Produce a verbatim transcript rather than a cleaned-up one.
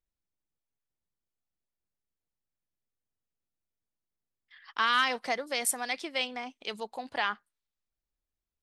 Ah, eu quero ver. Semana que vem, né? Eu vou comprar.